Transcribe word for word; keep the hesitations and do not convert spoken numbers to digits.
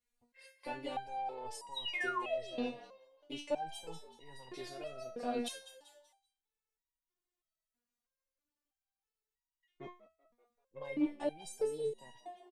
Cambiando sport invece, il calcio, io sono più sereno sul calcio. Mm. Ma hai, vi- hai visto l'Inter?